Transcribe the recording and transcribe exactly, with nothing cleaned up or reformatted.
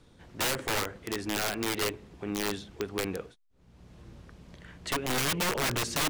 Therefore, it is not needed when used with Windows. To enable or disable